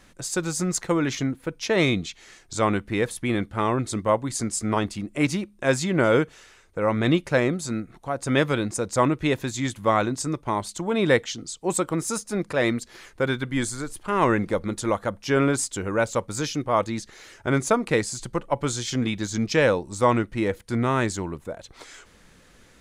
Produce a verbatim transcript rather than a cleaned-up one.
a Citizens Coalition for Change. ZANU-P F's been in power in Zimbabwe since nineteen eighty. As you know, there are many claims and quite some evidence that ZANU-P F has used violence in the past to win elections. Also consistent claims that it abuses its power in government to lock up journalists, to harass opposition parties, and in some cases to put opposition leaders in jail. ZANU-P F denies all of that.